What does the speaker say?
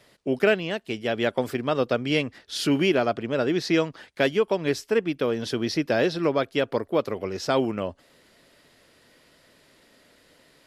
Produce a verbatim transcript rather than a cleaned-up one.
Ucrania, que ya había confirmado también subir a la primera división, cayó con estrépito en su visita a Eslovaquia por cuatro goles a uno.